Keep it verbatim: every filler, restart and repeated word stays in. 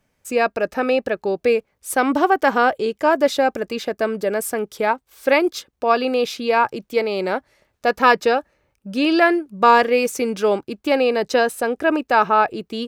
स्य प्रथमे प्रकोपे सम्भवतः एकादश प्रतिशतं जनसङ्ख्या फ्रेञ्च् पालिनेशिया इत्यनेन तथा च गिलन् बार्रे सिण्ड्रोम् इत्यनेन च सङ्क्रमिताः इति